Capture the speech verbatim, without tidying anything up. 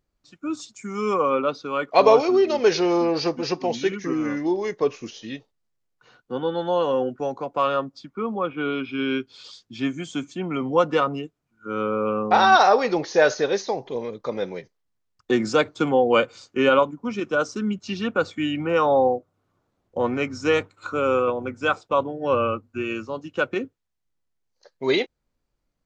Un petit peu si tu veux. Euh, là, c'est vrai que. Ah bah oui, oui, non, mais je, je, je pensais que tu. Euh... Oui, oui, pas de souci. Non, non, non, non, on peut encore parler un petit peu. Moi, je, j'ai, j'ai vu ce film le mois dernier. Euh... Ah, ah oui, donc c'est assez récent, toi, quand même, oui. Exactement, ouais. Et alors, du coup, j'ai été assez mitigé parce qu'il met en, en, exerce, euh, en exerce pardon, euh, des handicapés. Oui.